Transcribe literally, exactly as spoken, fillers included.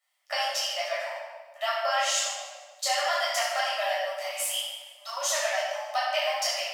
ಕೈಚೀಲಗಳು, rubber shoe, ಚರ್ಮದ ಚಪ್ಪಲಿಗಳನ್ನು ಧರಿಸಿ ದೋಷಗಳನ್ನು ಪತ್ತೆ ಹಚ್ಚಬೇಕು.